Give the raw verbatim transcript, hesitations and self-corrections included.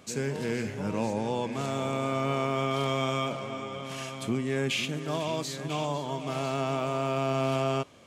چهرامه توی شناسنامه